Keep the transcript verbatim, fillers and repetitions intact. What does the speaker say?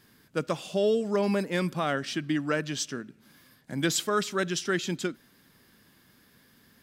that the whole Roman Empire should be registered. And this first registration took